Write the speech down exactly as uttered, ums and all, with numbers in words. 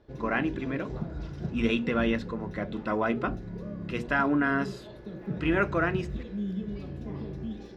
Corani primero, y de ahí te vayas como que a Tutahualpa, que está a unas... Primero Corani